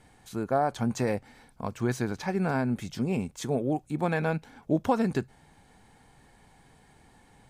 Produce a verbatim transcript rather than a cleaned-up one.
가 전체 조회수에서 차지하는 비중이 지금 오, 이번에는 오 퍼센트